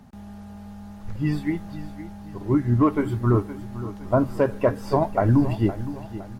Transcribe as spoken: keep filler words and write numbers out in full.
dix-huit rue du Lotus Bleu, vingt-sept, quatre cents à Louviers